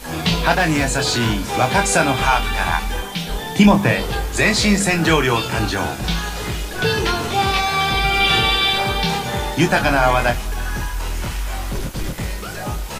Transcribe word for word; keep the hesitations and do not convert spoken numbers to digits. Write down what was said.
肌に優しい若草のハーブからティモテ全身洗浄料誕生。豊かな泡立ち